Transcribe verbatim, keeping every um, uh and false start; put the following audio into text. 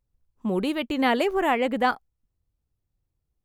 முடி வெட்டினாலே ஒரு அழகு தான்.